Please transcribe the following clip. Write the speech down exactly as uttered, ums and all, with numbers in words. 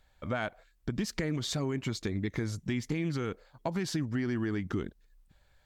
that. But this game was so interesting because these teams are obviously really, really good.